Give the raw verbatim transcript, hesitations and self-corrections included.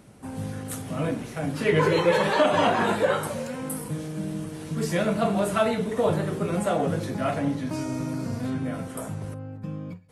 完了，你看这个这个不行，它摩擦力不够，它就不能在我的指甲上一直滋滋滋滋那样转。